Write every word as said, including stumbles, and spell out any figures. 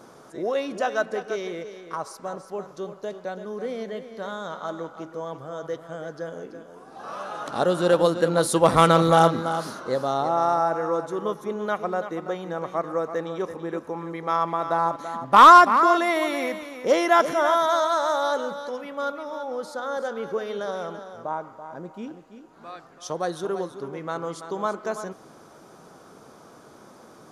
ওই জায়গা থেকে আসমান পর্যন্ত একটা নূরের একটা আলোকিত আভা দেখা যায়। আরো জোরে বলতেন না সুবহানাল্লাহ। এবার রাজুলু ফিন নাহলাতি বাইনাল হাররাতান ইখবিরুকুম বিমা মাদা। বাঘ বলে, এই রাখাল তুমি মানুষ আর আমি কইলাম বাঘ। আমি কি? সবাই জোরে বল, তুমি মানুষ, তোমার কাছে